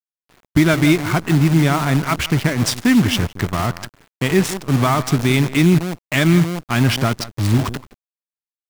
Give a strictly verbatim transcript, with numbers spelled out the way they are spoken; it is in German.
Bela B. hat in diesem Jahr einen Abstecher ins Filmgeschäft gewagt. Er ist und war zu sehen in M, eine Stadt sucht